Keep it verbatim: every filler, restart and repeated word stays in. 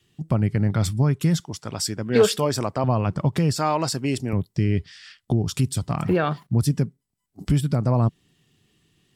kumppani, kenen kanssa voi keskustella siitä myös Just. toisella tavalla, että okei, saa olla se viisi minuuttia, kun skitsotaan, mutta sitten pystytään tavallaan